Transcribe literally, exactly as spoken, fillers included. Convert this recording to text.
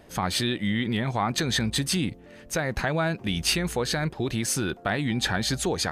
法师于年华正盛之际，在台湾里千佛山菩提寺白云禅师座下，